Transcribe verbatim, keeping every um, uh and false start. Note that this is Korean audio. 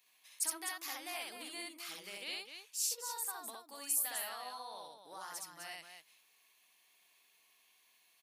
정답 달래. 우리는 달래를 심어서 먹고 있어요. 와, 정말